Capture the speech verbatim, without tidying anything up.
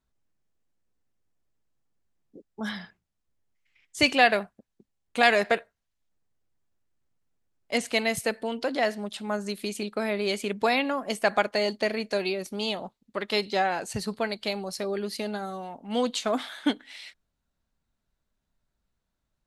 Sí, claro, claro, pero es que en este punto ya es mucho más difícil coger y decir, bueno, esta parte del territorio es mío, porque ya se supone que hemos evolucionado mucho.